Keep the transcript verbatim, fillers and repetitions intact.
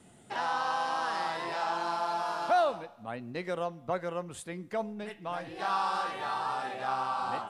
Ja, ja. Oh, mit mein Niggeram, Baggeram, Stinkam, mit mein Ja, ja, ja. Mit